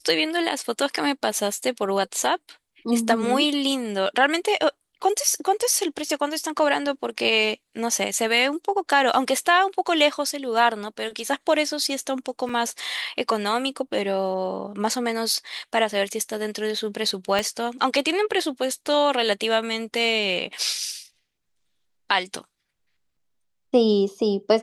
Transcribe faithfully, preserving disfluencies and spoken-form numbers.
Estoy viendo las fotos que me pasaste por WhatsApp. Está Ujú. muy lindo. Realmente, eh, ¿cuánto es, cuánto es el precio? ¿Cuánto están cobrando? Porque, no sé, se ve un poco caro, aunque está un poco lejos el lugar, ¿no? Pero quizás por eso sí está un poco más económico, pero más o menos para saber si está dentro de su presupuesto. Aunque tiene un presupuesto relativamente alto. Sí, sí, pues